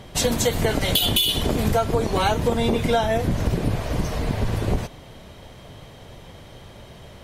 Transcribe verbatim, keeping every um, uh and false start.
Check करने का, इनका कोई वायर तो नहीं निकला है।